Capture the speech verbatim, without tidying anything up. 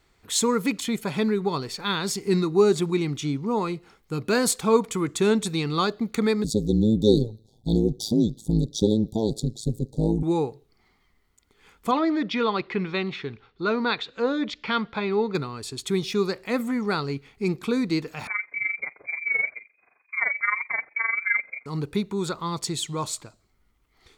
saw a victory for Henry Wallace as, in the words of William G. Roy, the best hope to return to the enlightened commitments of the New Deal and a retreat from the chilling politics of the Cold War. Following the July convention, Lomax urged campaign organisers to ensure that every rally included a on the People's Artists roster.